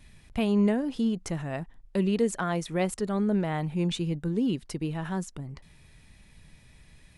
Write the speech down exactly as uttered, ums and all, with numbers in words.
Paying no heed to her, Olida's eyes rested on the man whom she had believed to be her husband.